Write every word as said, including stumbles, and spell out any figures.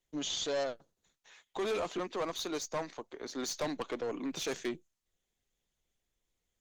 مش كل الافلام تبقى نفس الاسطمبة الاسطمبة كده، ولا انت شايف ايه؟